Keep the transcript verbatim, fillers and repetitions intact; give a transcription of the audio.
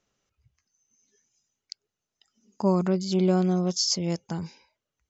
город зеленого цвета